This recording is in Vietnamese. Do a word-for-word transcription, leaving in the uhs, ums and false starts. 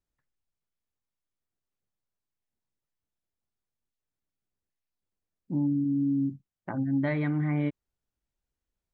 Ừm, Dạo gần đây em hay